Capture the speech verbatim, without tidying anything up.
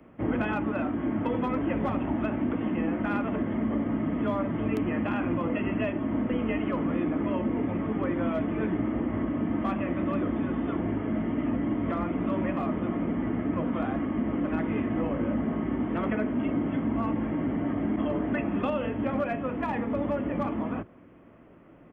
为大家做的东方乾卦讨论，这一年大家都很辛苦，希望新的一年大家能够在在在这一年里，我们也能够共同度过一个新的旅途，发现更多有趣的事物，将更多美好的事物走出来，传达给所有人。然后跟他继续啊，哦，被指导的人将会来做下一个东方乾卦讨论。